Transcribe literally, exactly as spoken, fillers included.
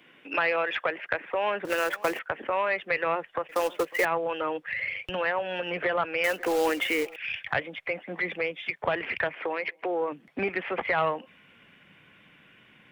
maiores qualificações ou menores qualificações, melhor situação social ou não. Não é um nivelamento onde a gente tem simplesmente qualificações por nível social